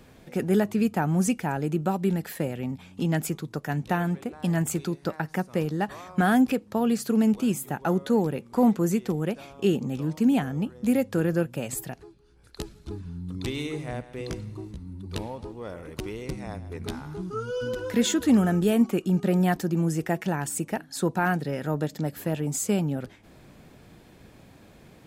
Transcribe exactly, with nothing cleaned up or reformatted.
dell'attività musicale di Bobby McFerrin, innanzitutto cantante, innanzitutto a cappella, ma anche polistrumentista, autore, compositore e, negli ultimi anni, direttore d'orchestra. Be happy. Don't worry, be happy now. Cresciuto in un ambiente impregnato di musica classica, suo padre, Robert McFerrin senior,